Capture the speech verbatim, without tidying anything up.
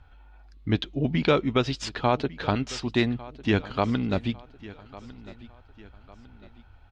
Mit obiger Übersichtskarte kann zu den Diagrammen navigiert werden.